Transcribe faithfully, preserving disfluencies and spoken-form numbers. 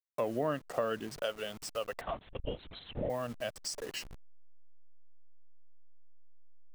A warrant card is evidence of a constable's sworn attestation.